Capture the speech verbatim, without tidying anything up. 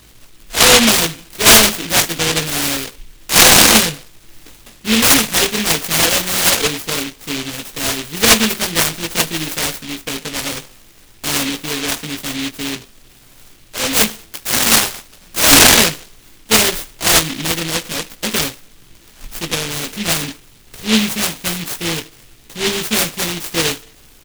Oh my goodness, you got the golden one. You know, making my child right now is like too much, guys. You guys need to come down to the country and ask to be spoken about. Um, if you're watching this on YouTube. Oh my god. Okay. Guys, um, maybe more quick. Okay. So, uh, come on. Please have please do. Please have please do.